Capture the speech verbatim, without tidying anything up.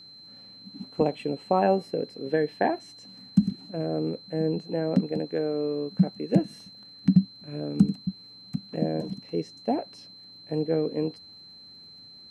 collection of files, so it's very fast. Um, and now I'm going to go copy this um, and paste that and go into